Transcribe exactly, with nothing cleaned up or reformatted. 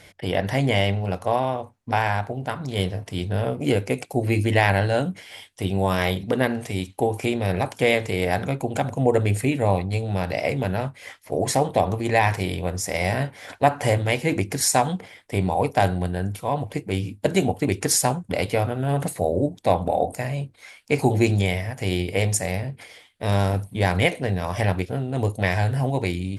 Thì anh thấy nhà em là có ba bốn tấm như vậy là thì nó bây giờ cái khu viên villa đã lớn. Thì ngoài bên anh thì cô khi mà lắp cho em thì anh có cung cấp có modem miễn phí rồi, nhưng mà để mà nó phủ sóng toàn cái villa thì mình sẽ lắp thêm mấy thiết bị kích sống. Thì mỗi tầng mình nên có một thiết bị, ít nhất một thiết bị kích sống để cho nó nó, nó phủ toàn bộ cái cái khuôn viên nhà á. Thì em sẽ ờ, vào net này nọ hay làm việc nó, nó mượt mà hơn, nó không có bị